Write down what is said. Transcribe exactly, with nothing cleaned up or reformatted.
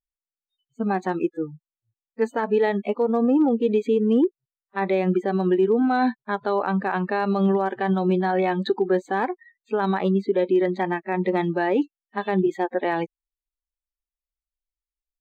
Semacam itu. Kestabilan ekonomi mungkin di sini, ada yang bisa membeli rumah atau angka-angka mengeluarkan nominal yang cukup besar, selama ini sudah direncanakan dengan baik, akan bisa terrealisasi.